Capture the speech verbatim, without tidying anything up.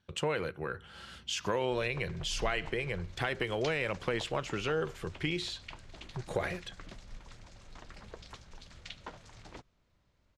the toilet. We're scrolling and swiping and typing away in a place once reserved for peace and quiet.